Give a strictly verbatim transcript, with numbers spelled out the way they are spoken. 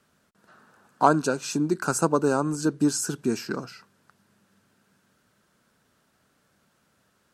Ancak şimdi kasabada yalnızca bir Sırp yaşıyor.